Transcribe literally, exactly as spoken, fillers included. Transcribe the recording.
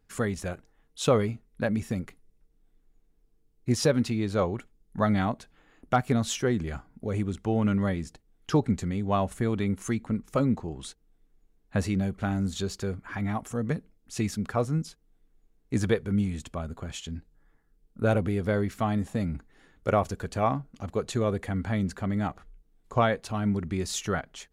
Phrase that. Sorry, let me think. He's seventy years old, wrung out, back in Australia, where he was born and raised, talking to me while fielding frequent phone calls. Has he no plans just to hang out for a bit, see some cousins? He's a bit bemused by the question. That'll be a very fine thing, but after Qatar, I've got two other campaigns coming up. Quiet time would be a stretch.